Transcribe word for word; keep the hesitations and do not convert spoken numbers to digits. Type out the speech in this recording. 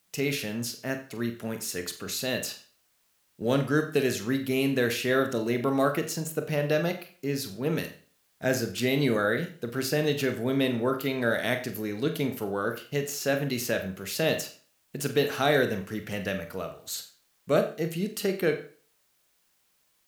expectations at three point six percent. One group that has regained their share of the labor market since the pandemic is women. As of January, the percentage of women working or actively looking for work hit seventy-seven percent. It's a bit higher than pre-pandemic levels. But if you take a